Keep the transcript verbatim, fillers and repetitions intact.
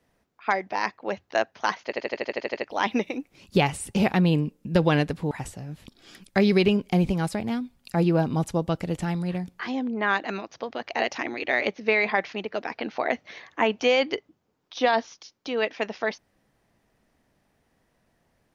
hardback with the plastic lining. Yes. I mean, the one at the pool. Impressive. Are you reading anything else right now? Are you a multiple book at a time reader? I am not a multiple book at a time reader. It's very hard for me to go back and forth. I did just do it for the first